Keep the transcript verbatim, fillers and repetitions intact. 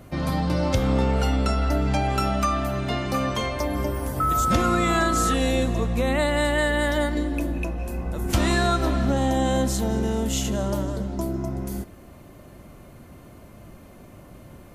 It's New Year's Eve again. I feel the resolution.